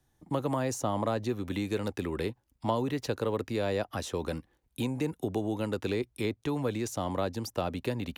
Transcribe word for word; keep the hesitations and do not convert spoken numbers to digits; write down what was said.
മകമായ സാമ്രാജ്യ വിപുലീകരണത്തിലൂടെ മൗര്യ ചക്രവർത്തിയായ അശോകൻ ഇന്ത്യൻ ഉപഭൂഖണ്ഡത്തിലെ ഏറ്റവും വലിയ സാമ്രാജ്യം സ്ഥാപിക്കാനിരിക്കുകയായിരുന്നു.